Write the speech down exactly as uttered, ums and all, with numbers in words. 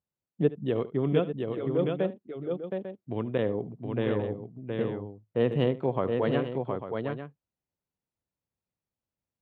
Biết nhiều yêu nước, nhiều yêu nước phết, yêu nước phết. Bốn đều, bốn đều, đều. Thế thế câu hỏi cuối nhá, câu hỏi cuối nhá.